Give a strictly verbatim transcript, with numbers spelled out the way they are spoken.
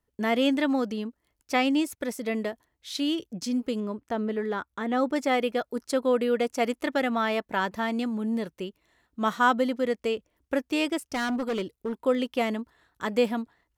നരേന്ദ്രമോദിയും Chinese president Xi ജിൻപിങ്ങും തമ്മിലുള്ള അനൗപചാരിക ഉച്ചകോടിയുടെ ചരിത്രപരമായ പ്രാധാന്യം മുൻനിർത്തി മഹാബലിപുരത്തെ പ്രത്യേക സ്റ്റാമ്പുകളിൽ ഉൾക്കൊള്ളിക്കാനും അദ്ദേഹം